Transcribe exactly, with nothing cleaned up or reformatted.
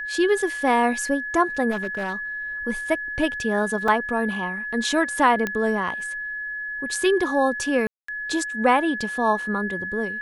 She was a fair, sweet dumpling of a girl, with thick pigtails of light brown hair and short-sighted blue eyes, which seemed to hold tears just ready to fall from under the blue.